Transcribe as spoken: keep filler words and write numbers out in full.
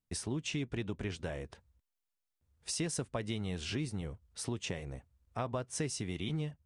и случаи предупреждает. Все совпадения с жизнью случайны. Об отце Северине